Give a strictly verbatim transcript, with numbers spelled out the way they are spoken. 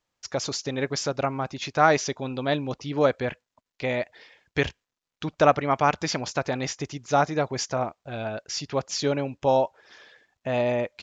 a sostenere questa drammaticità, e secondo me il motivo è perché per tutta la prima parte siamo stati anestetizzati da questa eh, situazione un po' eh,